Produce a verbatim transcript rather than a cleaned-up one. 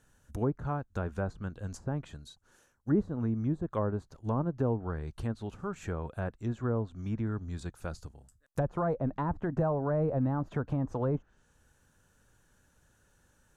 Boycott, divestment, and sanctions. Recently, music artist Lana Del Rey canceled her show at Israel's Meteor Music Festival. That's right, and after Del Rey announced her cancellation,